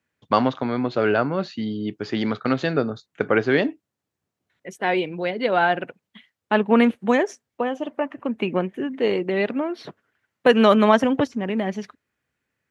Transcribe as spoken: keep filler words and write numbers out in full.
Vamos, comemos, hablamos y pues seguimos conociéndonos. ¿Te parece bien? Está bien, voy a llevar alguna, inf- voy a, s- voy a ser franca contigo antes de, de vernos. Pues no, no va a ser un cuestionario ni nada, es